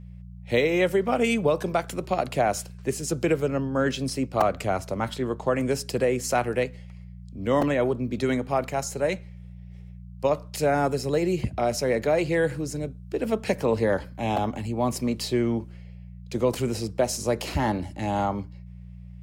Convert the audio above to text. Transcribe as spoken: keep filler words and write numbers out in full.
Hey everybody, welcome back to the podcast. This is a bit of an emergency podcast. I'm actually recording this today, Saturday. Normally I wouldn't be doing a podcast today, but uh, there's a lady, uh, sorry, a guy here who's in a bit of a pickle here, um, and he wants me to to go through this as best as I can. Um,